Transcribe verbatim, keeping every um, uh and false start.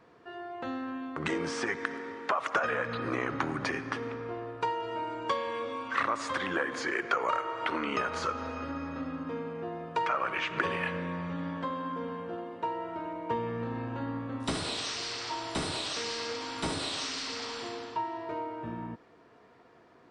Генсек повторять не будет. Расстреляйте этого тунеядца, товарищ Берия.